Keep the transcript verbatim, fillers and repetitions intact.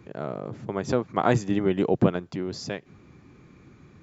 uh for myself my eyes didn't really open until sec